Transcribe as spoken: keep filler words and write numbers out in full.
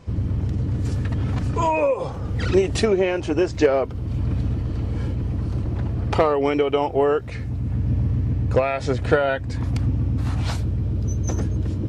Oh, need two hands for this job. Power window don't work. Glass is cracked.